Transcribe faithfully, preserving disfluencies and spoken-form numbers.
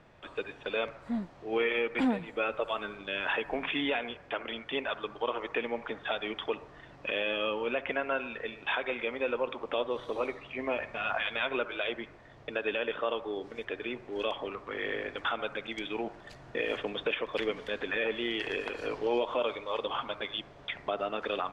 استاد السلام، وبالتالي بقى طبعا هيكون في يعني تمرينتين قبل المباراه، فبالتالي ممكن سعد يدخل. أه ولكن انا الحاجه الجميله اللي برضو كنت عاوز اوصلها لك فيما ان يعني اغلب اللاعبين النادي الاهلي خرجوا من التدريب وراحوا لمحمد نجيب يزوروه في مستشفى قريبه من النادي الاهلي، وهو خرج النهارده محمد نجيب بعد ان اجرى العمليه